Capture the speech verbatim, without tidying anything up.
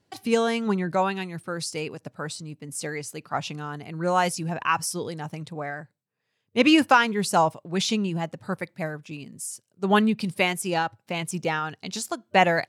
feeling when you're going on your first date with the person you've been seriously crushing on and realize you have absolutely nothing to wear? Maybe you find yourself wishing you had the perfect pair of jeans, the one you can fancy up, fancy down, and just look better